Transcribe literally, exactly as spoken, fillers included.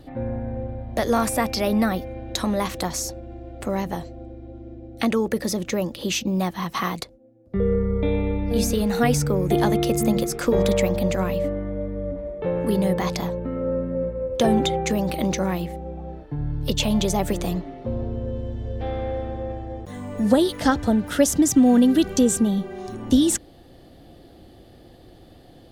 But last Saturday night, Tom left us, forever. And all because of a drink he should never have had. You see, in high school, the other kids think it's cool to drink and drive. We know better. Don't drink and drive. It changes everything. Wake up on Christmas morning with Disney. These